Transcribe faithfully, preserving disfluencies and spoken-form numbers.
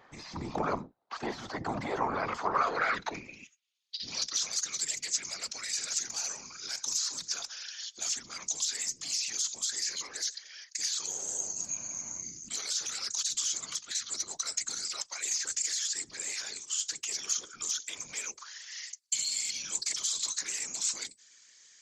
y se vinculan ustedes usted que hundieron la reforma laboral con las personas que no tenían que firmar la ponencia, la firmaron, la consulta la firmaron con seis vicios, con seis errores que son violaciones a la Constitución, a los principios democráticos de transparencia, ética. Si usted me deja, si usted quiere, los, los enumero. Y lo que nosotros creemos fue